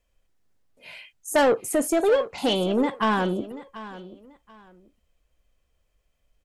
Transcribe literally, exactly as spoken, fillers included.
So Cecilia Payne, um,